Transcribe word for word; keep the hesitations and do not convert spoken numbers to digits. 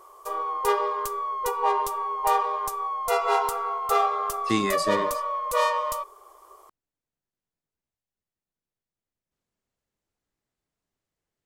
Sí, ese es.